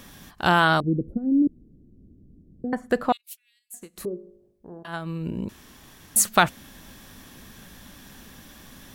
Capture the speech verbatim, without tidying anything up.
uh, with the Prime Minister at the conference. It was um,